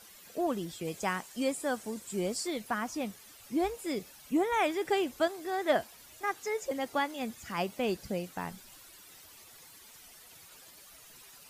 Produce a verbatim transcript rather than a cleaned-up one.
物理学家约瑟夫爵士发现原子原来也是可以分割的，那之前的观念才被推翻。